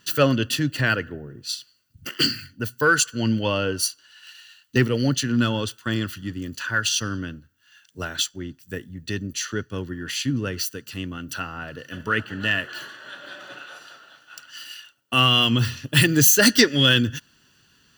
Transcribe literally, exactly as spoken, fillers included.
fell into two categories. The first one was, David, I want you to know I was praying for you the entire sermon last week that you didn't trip over your shoelace that came untied and break your neck. Um, and the second one,